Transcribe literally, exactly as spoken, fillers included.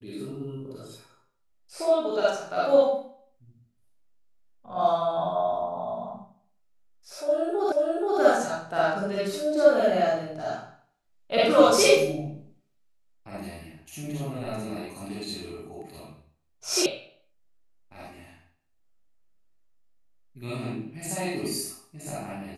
우리 손보다 작아. 손보다 작다고? 어, 손보다, 손보다 작다. 근데 충전을 해야 된다. 애플워치? 아니, 아니야. 충전을 하거나 이 컨텐츠를 꼽던. 시? 아니야. 이거는 회사에도 있어. 회사 안에.